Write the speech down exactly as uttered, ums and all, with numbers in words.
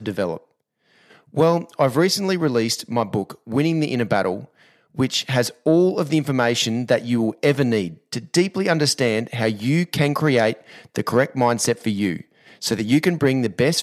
develop? Well, I've recently released my book, Winning the Inner Battle, which has all of the information that you will ever need to deeply understand how you can create the correct mindset for you so that you can bring the best